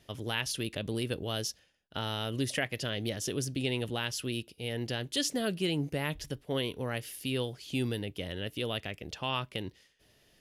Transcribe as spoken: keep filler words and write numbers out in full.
of last week, I believe it was. Uh, lose track of time. Yes, it was the beginning of last week, and I'm just now getting back to the point where I feel human again, and I feel like I can talk and